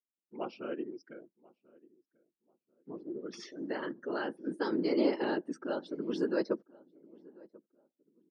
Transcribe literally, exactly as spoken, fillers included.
Маша Римская. Маша Римская. Можно говорить? Да, класс. На самом деле, ты сказал, что ты будешь задавать вопрос.